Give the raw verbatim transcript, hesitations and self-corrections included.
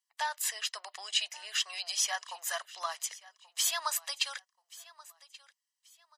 Тацы, чтобы получить лишнюю десятку к зарплате. Всем осточерт... Всем осточерт...